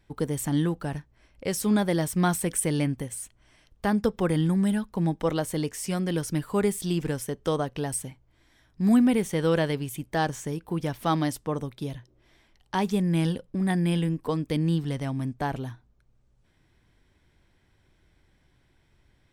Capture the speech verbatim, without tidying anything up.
Duque de Sanlúcar es una de las más excelentes, tanto por el número como por la selección de los mejores libros de toda clase, muy merecedora de visitarse y cuya fama es por doquier. Hay en él un anhelo incontenible de aumentarla.